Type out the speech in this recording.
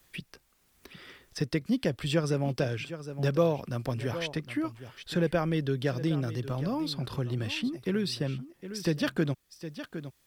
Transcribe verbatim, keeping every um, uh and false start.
fuite. Cette technique a plusieurs avantages. D'abord, d'un point de vue architecture, cela permet de garder une indépendance entre les machines et le S I E M. C'est-à-dire que dans